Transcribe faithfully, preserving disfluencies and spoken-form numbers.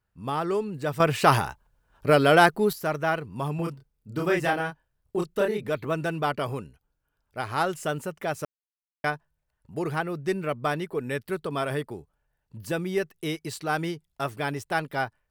मालोम जफर शाह र लडाकु सरदार महमुद दुवैजना उत्तरी गठबन्धनबाट हुन् र हाल संसदका सदस्य बुर्हानुद्दिन रब्बानीको नेतृत्वमा रहेको जमियत ए इस्लामी अफगानिस्तानका